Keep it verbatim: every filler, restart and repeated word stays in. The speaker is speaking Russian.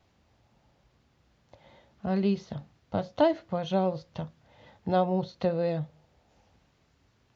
алиса поставь пожалуйста на муз тв